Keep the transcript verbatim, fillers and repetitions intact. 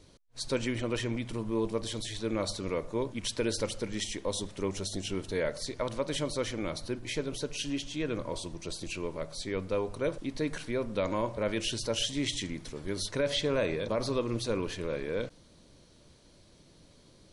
sto dziewięćdziesiąt osiem litrów było w dwa tysiące siedemnastym roku i czterysta czterdzieści osób, które uczestniczyły w tej akcji, a w dwa tysiące osiemnastym siedemset trzydzieści jeden osób uczestniczyło w akcji i oddało krew i tej krwi oddano prawie trzysta trzydzieści litrów, więc krew się leje, w bardzo dobrym celu się leje.